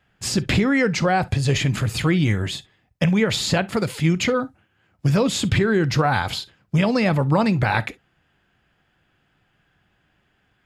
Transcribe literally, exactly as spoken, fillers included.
superior draft position for three years, and we are set for the future. With those superior drafts, we only have a running back